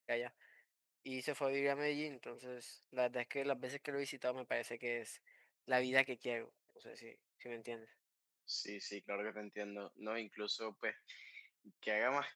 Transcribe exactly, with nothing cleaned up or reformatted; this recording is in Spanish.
de allá. Y se fue a vivir a Medellín, entonces la verdad es que las veces que lo he visitado me parece que es la vida que quiero. No sé si, si me entiendes. Sí, sí, claro que te entiendo. No, incluso, pues, que haga más